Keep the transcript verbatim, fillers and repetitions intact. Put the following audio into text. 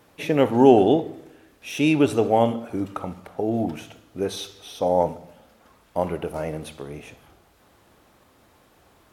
of role, she was the one who composed this song under divine inspiration.